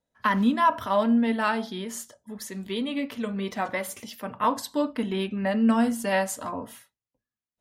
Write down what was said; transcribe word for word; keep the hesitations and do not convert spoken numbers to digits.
Annina Braunmiller-Jeest wuchs im wenige Kilometer westlich von Augsburg gelegenen Neusäß auf.